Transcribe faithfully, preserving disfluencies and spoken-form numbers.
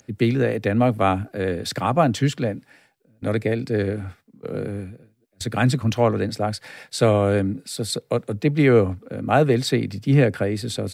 et billede af, at Danmark var øh, skrappere end Tyskland, når det galt øh, øh, altså grænsekontrol og den slags. Så, øh, så, og, og det bliver jo meget velset i de her kredse, så